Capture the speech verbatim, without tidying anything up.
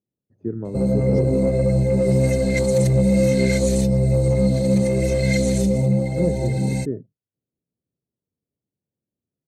كتير مبسوط. ماشي، أوكي.